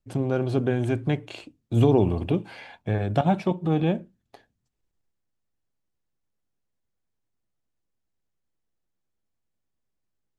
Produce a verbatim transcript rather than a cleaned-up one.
anlatımlarımıza benzetmek zor olurdu. Ee, daha çok böyle